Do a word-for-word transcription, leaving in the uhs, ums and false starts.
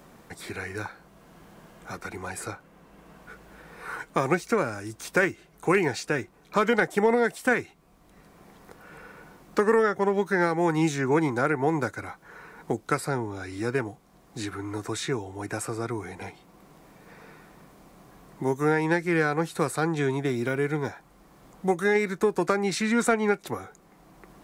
嫌いだ。当たり前さ。あの人は生きたい、恋がしたい、派手な着物が着たい。ところがこの僕がもうにじゅうごになるもんだから、おっかさんは嫌でも自分の年を思い出さざるを得ない。僕がいなければあの人はさんじゅうにでいられるが、僕がいると途端によんじゅうさんになっちまう。